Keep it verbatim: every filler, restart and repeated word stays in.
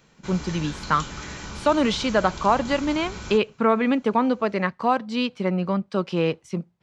punto di vista. Sono riuscita ad accorgermene e probabilmente quando poi te ne accorgi ti rendi conto che sem